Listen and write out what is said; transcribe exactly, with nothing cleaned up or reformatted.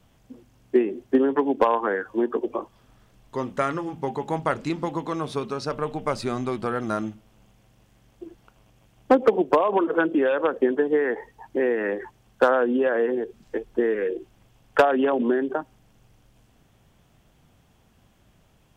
Sí, sí, muy preocupado, Javier, muy preocupado. Contanos un poco, compartí un poco con nosotros esa preocupación, doctor Hernán. Estoy preocupado por la cantidad de pacientes que eh, cada día es, este, cada día aumenta.